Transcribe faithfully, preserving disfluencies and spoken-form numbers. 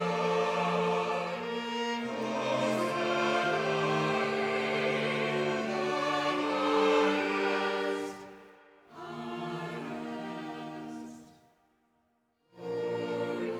Amen.